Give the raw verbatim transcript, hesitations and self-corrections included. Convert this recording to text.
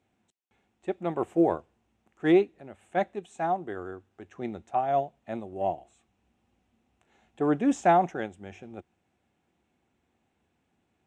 Tip number four, create an effective sound barrier between the tile and the walls. To reduce sound transmission, the